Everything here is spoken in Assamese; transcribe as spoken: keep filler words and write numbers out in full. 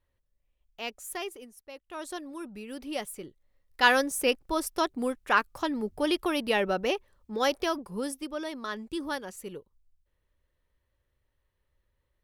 এক্সাইজ ইঞ্চপেক্টৰজন মোৰ বিৰোধী আছিল কাৰণ চেকপোষ্টত মোৰ ট্ৰাকখন মুকলি কৰি দিয়াৰ বাবে মই তেওঁক ঘোচ দিবলৈ মান্তি হোৱা নাছিলোঁ।